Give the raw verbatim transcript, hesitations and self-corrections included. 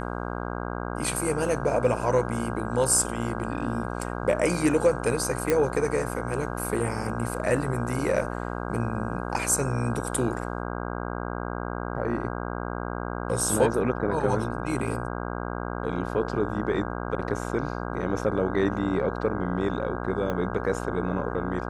تعيش فيها مالك بقى بالعربي بالمصري بال... بأي لغة انت نفسك فيها، هو كده جاي يفهمها لك في يعني في أقل من دقيقة من أحسن دكتور. حقيقي. بس انا عايز فكر اقولك انا هو كمان خطير يعني. الفترة دي بقيت بكسل، يعني مثلا لو جايلي اكتر من ميل او كده بقيت بكسل ان انا اقرا الميل.